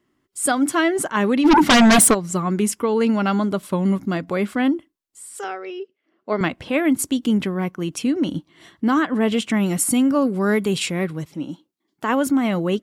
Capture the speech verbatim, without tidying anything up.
Sometimes I would even find myself zombie scrolling when I'm on the phone with my boyfriend. Sorry. Or my parents speaking directly to me, not registering a single word they shared with me. That was my awake